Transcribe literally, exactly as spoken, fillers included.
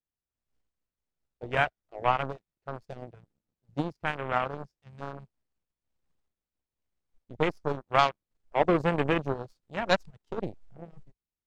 But yet, a lot of it comes down to these kind of routings, and then you basically route all those individuals. Yeah, that's my kitty. I don't know if you